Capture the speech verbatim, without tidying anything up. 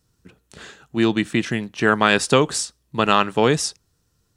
We will be featuring Jeremiah Stokes, Manon Voice,